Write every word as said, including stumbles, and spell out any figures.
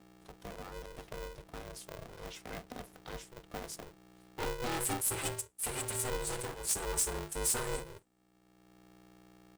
فاضطر أعمل ديفلوبمنت كويس وأعيش في حتة أعيش في كويسة. في حتة في حتة المذاكرة نفسها مثلا تنصحني